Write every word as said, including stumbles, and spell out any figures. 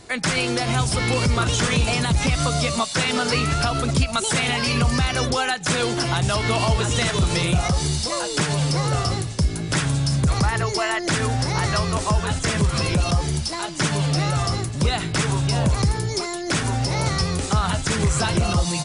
Thing that helps supporting my dream, and I can't forget my family, helping keep my sanity. No matter what I do, I know they'll always stand for me. No matter what I do, I know they'll always stand for me. Yeah, uh, 'cause I can only